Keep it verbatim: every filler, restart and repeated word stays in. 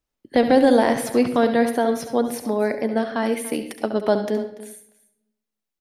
Nevertheless, we found ourselves once more in the high seat of abundance.